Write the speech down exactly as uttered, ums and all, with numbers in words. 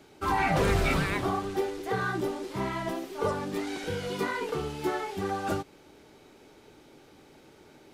Old MacDonald had a farm, E I E I O.